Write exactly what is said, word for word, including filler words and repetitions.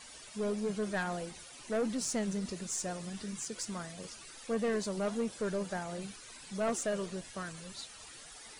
Rogue River Valley. Rogue descends into the settlement in six miles, where there is a lovely fertile valley, well settled with farmers.